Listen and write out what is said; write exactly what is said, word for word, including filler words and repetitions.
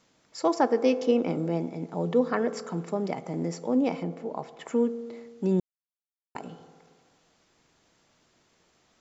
So Saturday came and went, and although hundreds confirmed their attendance, only a handful of true ninjas survived.